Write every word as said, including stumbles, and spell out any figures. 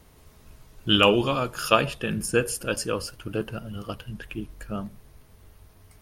Laura kreischte entsetzt, als ihr aus der Toilette eine Ratte entgegenkam.